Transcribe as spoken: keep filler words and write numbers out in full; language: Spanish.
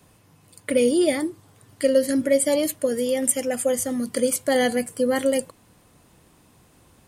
Creían que los empresarios podían ser la fuerza motriz para reactivar la economía.